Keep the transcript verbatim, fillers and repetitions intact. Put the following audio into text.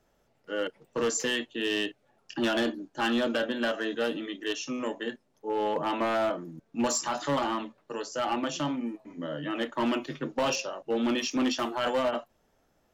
پروسه که یعنی تنیا دبین لریگا ایمیگریشن رو بید و اما مستقل هم پروسه همش هم یعنی کامنتی که باشه با منیش منیش هم هر وقت